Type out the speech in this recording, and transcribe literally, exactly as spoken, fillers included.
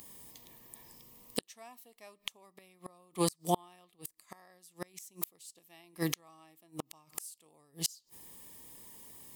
The traffic out Torbay Road was wild, with cars racing for Stavanger Drive and the box stores.